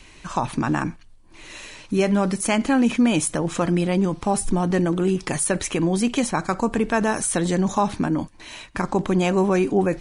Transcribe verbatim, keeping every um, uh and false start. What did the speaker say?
Hofmana. Jedno od centralnih mesta u formiranju postmodernog lika srpske muzike svakako pripada Srđanu Hofmanu. Kako po njegovoj uvek